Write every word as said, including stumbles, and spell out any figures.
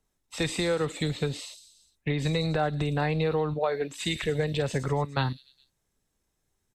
Sisir refuses, reasoning that the nine-year-old boy will seek revenge as a grown man.